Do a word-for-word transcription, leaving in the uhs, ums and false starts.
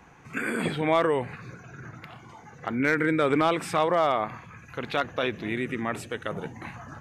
ಸುಮಾರು ಹನ್ನೆರಡರಿಂದ ಹದಿನಾಲ್ಕು ಸಾವಿರ ಖರ್ಚಾಗ್ತಾಯಿತ್ತು ಈ ರೀತಿ ಮಾಡಿಸ್ಬೇಕಾದ್ರೆ.